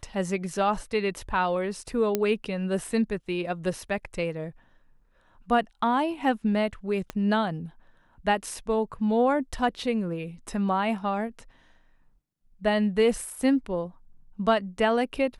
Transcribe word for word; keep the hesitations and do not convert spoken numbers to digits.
has exhausted its powers to awaken the sympathy of the spectator. But I have met with none that spoke more touchingly to my heart than this simple but delicate